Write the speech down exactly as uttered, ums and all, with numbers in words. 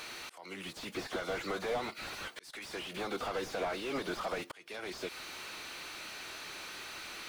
formule du type esclavage moderne, parce qu'il s'agit bien de travail salarié, mais de travail précaire, et